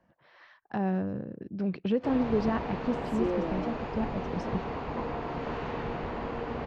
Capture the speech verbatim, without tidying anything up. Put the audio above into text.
Heu, donc je t'invite déjà à questionner ce que ça veut dire pour toi être soi.